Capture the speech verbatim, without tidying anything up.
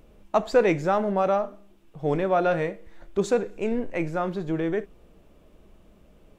अब sir exam हमारा होने वाला है, तो सर इन एग्ज़ाम से जुड़े हुए